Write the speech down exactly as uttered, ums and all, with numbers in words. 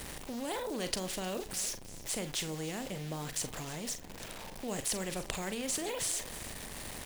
"Well, little folks," said Julia in mock surprise, "what sort of a party is this?"